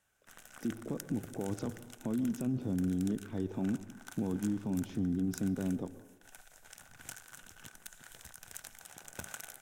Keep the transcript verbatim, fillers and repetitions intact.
接骨木果汁可以增強免疫系統和預防傳染性病毒。